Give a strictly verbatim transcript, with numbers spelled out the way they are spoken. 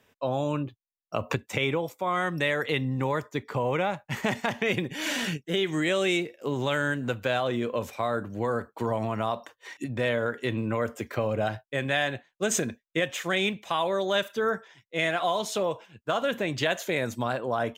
owned a potato farm there in North Dakota. I mean, he really learned the value of hard work growing up there in North Dakota. And then, listen, he had trained power lifter. And also, the other thing Jets fans might like,